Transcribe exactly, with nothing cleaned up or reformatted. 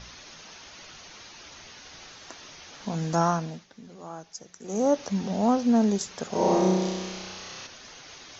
фундаменту двадцать лет, можно ли строить?